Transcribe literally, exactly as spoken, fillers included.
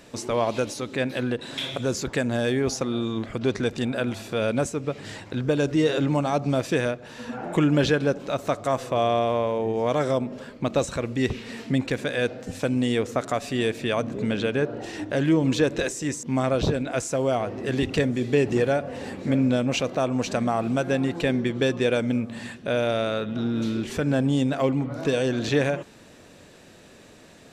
مستوى أعداد السكان عدد السكان يوصل حدود ثلاثين ألف نسب. البلدية المنعدمة فيها كل مجالات الثقافة، ورغم ما تزخر به من كفاءات فنية وثقافية في عدة مجالات. اليوم جاء تأسيس مهرجان السواعد اللي كان ببادرة من نشطاء المجتمع المدني، كان ببادرة من الفنانين أو المبدعي الجهة.